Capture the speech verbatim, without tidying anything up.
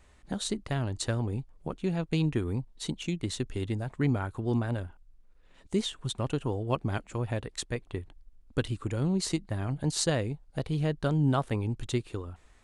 Now sit down and tell me what you have been doing since you disappeared in that remarkable manner." This was not at all what Mountjoy had expected, but he could only sit down and say that he had done nothing in particular.